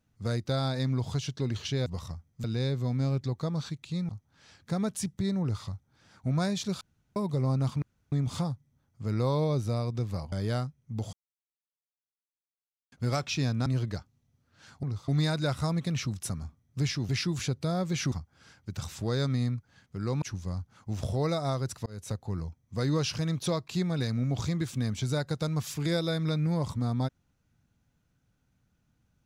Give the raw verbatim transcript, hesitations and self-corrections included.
והייתה האם לוחשת לו לחשי בך, ולב ואומרת לו, כמה חיכינו, כמה ציפינו לך, ומה יש לך לדאוג, הלא אנחנו ממך, ולא עזר דבר, והיה בוכה. ורק שינה נרגע. ומיד לאחר מכן שוב צמא, ושוב, ושוב שתה ושוב, ותחפו הימים, ולא תשובה, ובכל הארץ כבר יצא קולו, והיו השכנים צועקים עליהם ומוחים בפניהם, שזה הקטן מפריע להם לנוח מהעמל.